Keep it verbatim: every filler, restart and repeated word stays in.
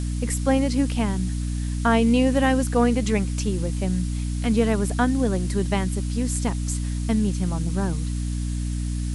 Explain it who can. I knew that I was going to drink tea with him, and yet I was unwilling to advance a few steps and meet him on the road.